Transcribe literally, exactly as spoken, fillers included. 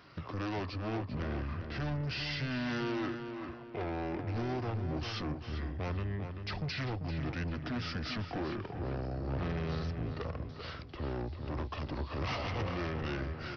그래가지고 태용 씨의 어, 리얼한 모습 많은 청취자분들이 느낄 수 있을 거예요. 어, 알겠습니다. 더 노력하도록 하겠습니다. 네네.